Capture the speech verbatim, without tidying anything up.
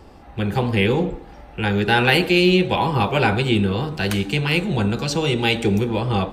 Mình không hiểu là người ta lấy cái vỏ hộp đó làm cái gì nữa. Tại vì cái máy của mình nó có số email trùng với vỏ hộp.